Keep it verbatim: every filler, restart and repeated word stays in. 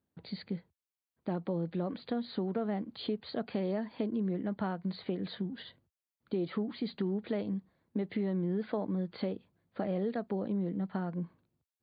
Der er både blomster, sodavand, chips og kager hen i Mjølnerparkens fælleshus. Det er et hus i stueplan med pyramideformet tag for alle, der bor i Mjølnerparken.